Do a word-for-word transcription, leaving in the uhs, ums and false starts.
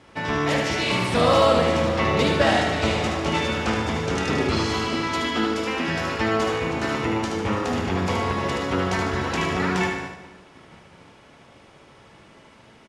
And she's calling me back.